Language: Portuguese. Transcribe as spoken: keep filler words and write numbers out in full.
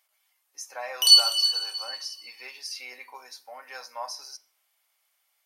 Extraia os dados relevantes e veja se ele corresponde às nossas